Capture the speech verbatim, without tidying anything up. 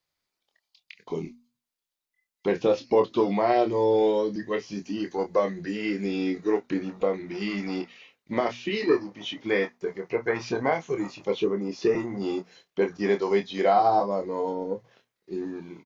con- per trasporto umano di qualsiasi tipo, bambini, gruppi di bambini, ma file di biciclette che proprio ai semafori si facevano i segni per dire dove giravano.